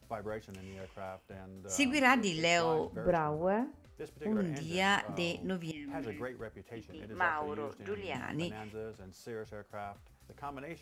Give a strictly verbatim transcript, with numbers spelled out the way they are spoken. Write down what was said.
Seguirà di Leo Brouwer Un dia de noviembre di Mauro Giuliani